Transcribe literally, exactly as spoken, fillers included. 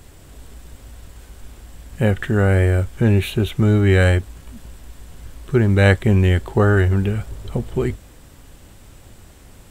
After I uh, finished this movie, I put him back in the aquarium to hopefully